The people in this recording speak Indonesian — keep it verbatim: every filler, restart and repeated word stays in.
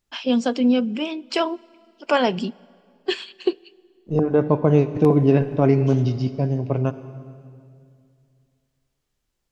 Ah, yang satunya bencong. Apalagi? Ya udah pokoknya itu kejadian paling menjijikan yang pernah